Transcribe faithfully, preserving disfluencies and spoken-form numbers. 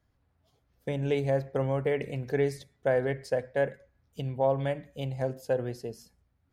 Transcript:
Finley has promoted increased private sector involvement in health services.